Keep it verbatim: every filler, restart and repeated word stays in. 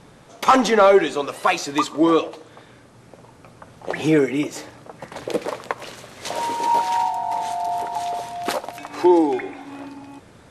Pungent odours on the face of this world. And here it is. Whew.